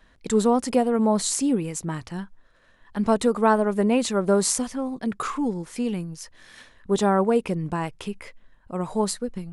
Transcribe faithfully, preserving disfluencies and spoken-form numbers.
It was altogether a more serious matter, and partook rather of the nature of those subtle and cruel feelings which are awakened by a kick or a horsewhipping.